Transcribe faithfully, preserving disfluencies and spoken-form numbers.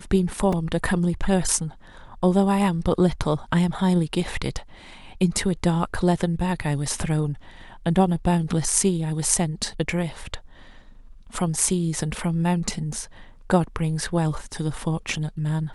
have been formed a comely person. Although I am but little, I am highly gifted. Into a dark leathern bag I was thrown, and on a boundless sea I was sent adrift. From seas and from mountains, God brings wealth to the fortunate man.